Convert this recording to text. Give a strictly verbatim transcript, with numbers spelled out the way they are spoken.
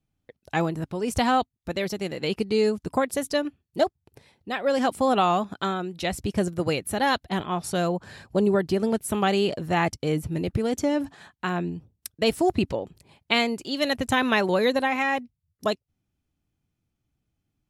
I went to the police to help, but there was nothing that they could do. The court system, nope, not really helpful at all, um, just because of the way it's set up. And also, when you are dealing with somebody that is manipulative, um, they fool people. And even at the time, my lawyer that I had, like,